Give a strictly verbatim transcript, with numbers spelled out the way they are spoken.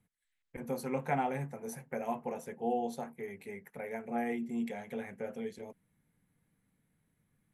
Entonces los canales están desesperados por hacer cosas que, que traigan rating y que hagan que la gente vea televisión